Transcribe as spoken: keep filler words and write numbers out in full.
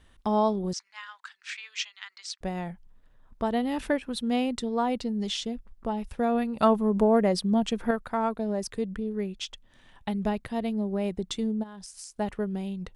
All was now confusion and despair, but an effort was made to lighten the ship by throwing overboard as much of her cargo as could be reached, and by cutting away the two masts that remained.